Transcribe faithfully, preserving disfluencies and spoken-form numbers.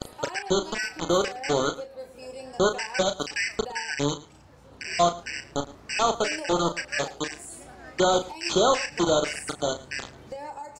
there are